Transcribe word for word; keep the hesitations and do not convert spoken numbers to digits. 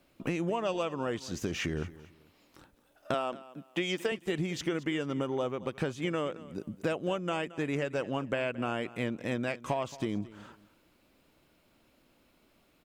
He won eleven races this year. Um, do you think that he's going to be in the middle of it? Because, you know, th- that one night that he had that one bad night and, and that cost him